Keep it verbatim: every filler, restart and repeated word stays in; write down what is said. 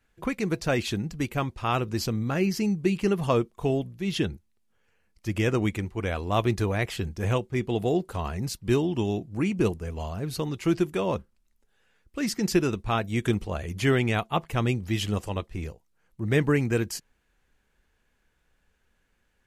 Quick invitation to become part of this amazing beacon of hope called Vision. Together we can put our love into action to help people of all kinds build or rebuild their lives on the truth of God. Please consider the part you can play during our upcoming Visionathon appeal, remembering that it's